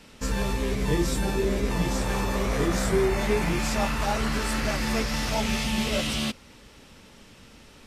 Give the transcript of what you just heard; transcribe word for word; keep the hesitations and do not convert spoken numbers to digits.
Jesu, Jesu, ich hab beides perfekt kombiniert.